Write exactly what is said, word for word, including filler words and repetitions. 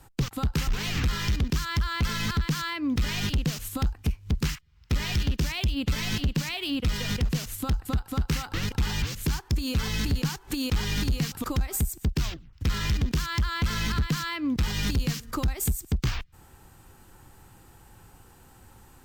fuck. I'm, I, I, I'm ready to fuck. Ready, ready, ready, ready to, to, to fuck, fuck, fuck, fuck. Fuck the, the, the, the, of course. I'm, I, I, I, I'm the, of course.